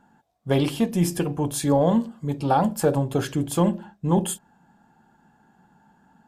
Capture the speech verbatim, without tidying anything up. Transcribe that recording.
Welche Distribution mit Langzeitunterstützung nutzt